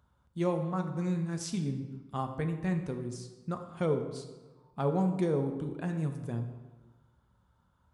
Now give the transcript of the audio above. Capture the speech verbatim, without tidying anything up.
Your Magdalene Asylum are penitentiaries, not holes. I won't go to any of them.